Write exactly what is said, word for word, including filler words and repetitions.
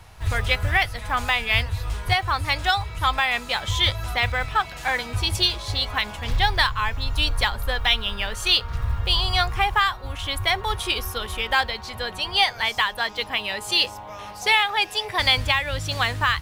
Project Red 的创办人。在访谈中，创办人表示 ，Cyberpunk 二零七七是一款纯正的 R P G 角色扮演游戏，并运用开发巫师三部曲所学到的制作经验来打造这款游戏。虽然会尽可能加入新玩法